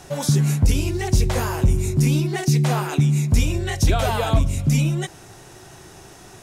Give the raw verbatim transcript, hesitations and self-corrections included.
Dina Chikali, Dina Chikali, Dina Chikali, Dina.